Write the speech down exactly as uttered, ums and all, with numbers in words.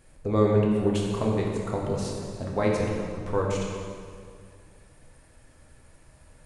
The moment for which the convict's accomplice had waited approached.